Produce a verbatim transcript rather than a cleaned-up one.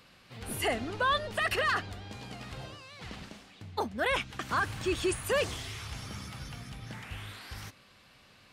千本桜。おのれ発揮必須。